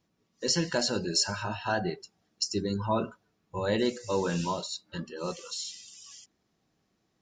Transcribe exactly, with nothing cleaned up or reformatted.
Es el caso de Zaha Hadid, Stephen Hawking o Erik Owen Moss, entre otros.